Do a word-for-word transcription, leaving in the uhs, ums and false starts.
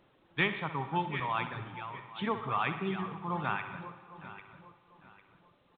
電車とホームの間に広く空いているところがあります。